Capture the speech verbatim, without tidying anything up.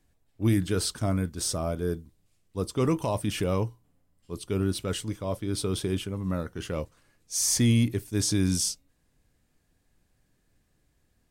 we just kind of decided, let's go to a coffee show. Let's go to the Specialty Coffee Association of America show. See if this is